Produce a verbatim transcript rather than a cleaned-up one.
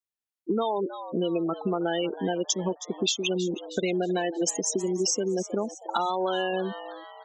No, neviem, ako má naj, najväčšiu hĺbku, píšu, že priemerná je dvestosedemdesiat metrov, ale